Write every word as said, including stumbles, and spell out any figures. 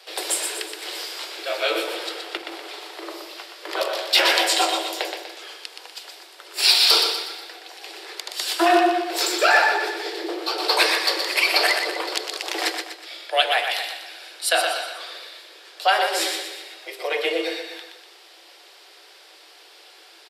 Double. Double. It's double. Right, right. So, plan is, we've got to get in.